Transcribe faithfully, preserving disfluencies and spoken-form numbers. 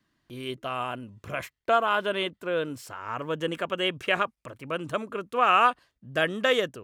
एतान् भ्रष्टराजनेतॄन् सार्वजनिकपदेभ्यः प्रतिबन्धं कृत्वा दण्डयतु।